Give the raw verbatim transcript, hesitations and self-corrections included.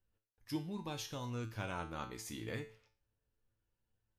Cumhurbaşkanlığı kararnamesiyle